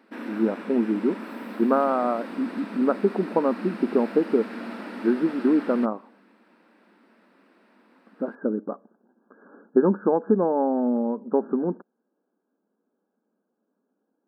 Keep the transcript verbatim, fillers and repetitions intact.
jouer à fond aux jeux vidéo, il m'a il, il m'a fait comprendre un truc, c'est qu'en fait, le jeu vidéo est un art. Ça, je savais pas. Et donc, je suis rentré dans, dans ce monde